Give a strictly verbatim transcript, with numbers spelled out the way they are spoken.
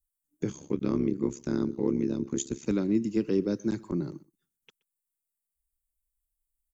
به خدا میگفتم قول میدم پشت فلانی دیگه غیبت نکنم.